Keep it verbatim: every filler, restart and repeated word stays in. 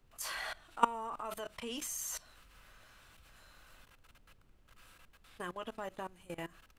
are of the piece. Now what have I done here?